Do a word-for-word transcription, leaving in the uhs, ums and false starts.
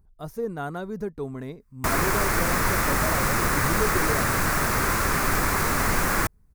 असे नानाविध टोमणे मालेगावकरांच्या कपाळावर लिहिले गेले आहेत.